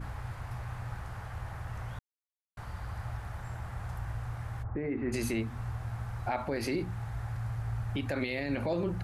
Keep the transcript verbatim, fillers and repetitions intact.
Sí, sí, sí, sí. Ah, pues sí. Y también juegos